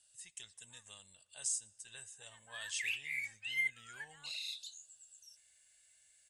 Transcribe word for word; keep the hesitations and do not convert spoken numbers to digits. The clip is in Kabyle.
Tikkelt niḍen ass n tlata u ɛecrin deg yulyu